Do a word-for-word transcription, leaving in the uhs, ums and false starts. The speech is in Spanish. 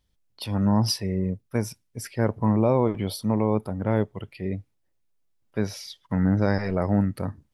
Yo no sé, pues es que a ver, por un lado yo esto no lo veo tan grave porque pues fue un mensaje de la Junta,